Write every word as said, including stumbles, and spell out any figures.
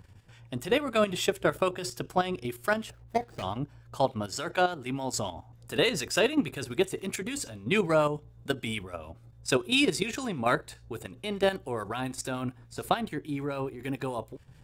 And today we're going to shift our focus to playing a French folk song called Mazurka Limousin. Today is exciting because we get to introduce a new row, the B row. So E is usually marked with an indent or a rhinestone, so find your E row. You're going to go up